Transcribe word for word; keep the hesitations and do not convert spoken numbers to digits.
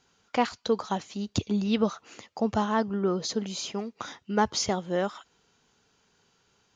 cartographique libre comparable aux solutions MapServer.